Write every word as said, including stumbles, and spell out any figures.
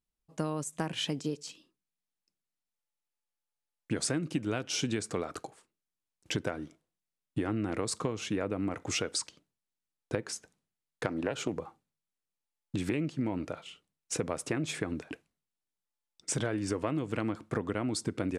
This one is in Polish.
to starsze dzieci. Piosenki dla trzydziestolatków. Czytali Joanna Roskosz i Adam Markuszewski. Tekst Kamila Szuba. Dźwięk i montaż Sebastian Świąder. Zrealizowano w ramach programu stypendialnego